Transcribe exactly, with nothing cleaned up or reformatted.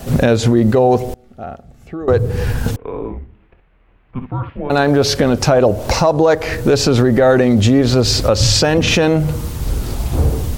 as we go uh, through it. The first one I'm just going to title Public. This is regarding Jesus' ascension.